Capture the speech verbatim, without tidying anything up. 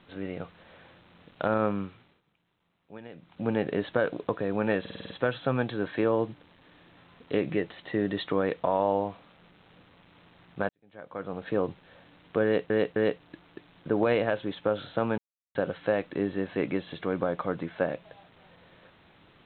this video. Um, when it when it is spe okay when it's special summoned to the field, it gets to destroy all magic and trap cards on the field. But it, it, it the way it has to be special summoned, that effect is if it gets destroyed by a card's effect.